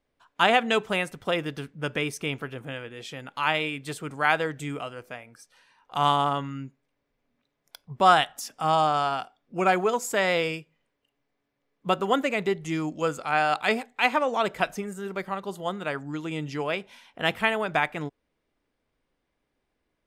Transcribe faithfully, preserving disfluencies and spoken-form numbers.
I have no plans to play the the base game for Definitive Edition. I just would rather do other things. Um, but uh, what I will say, but the one thing I did do was uh, I I have a lot of cutscenes in Xenoblade Chronicles one that I really enjoy, and I kind of went back and